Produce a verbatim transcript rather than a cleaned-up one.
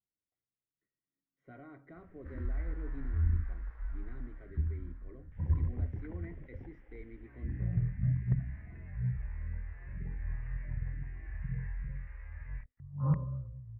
Sarà a capo dell'aerodinamica, dinamica del veicolo, simulazione e sistemi di controllo.